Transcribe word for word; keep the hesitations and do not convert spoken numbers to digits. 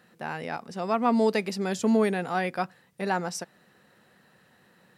Ja se on varmaan muutenkin semmoinen sumuinen aika elämässä.